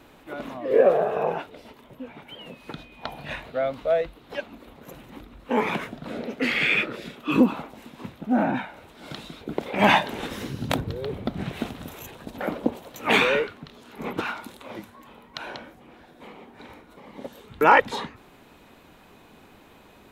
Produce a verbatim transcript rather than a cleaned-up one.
Drive hard. Yeah. Ground fight. Yep. Right.